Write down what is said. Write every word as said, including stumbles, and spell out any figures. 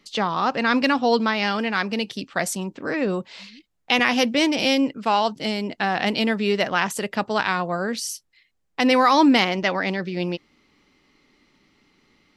job and I'm going to hold my own and I'm going to keep pressing through. Mm-hmm. And I had been involved in uh, an interview that lasted a couple of hours, and they were all men that were interviewing me.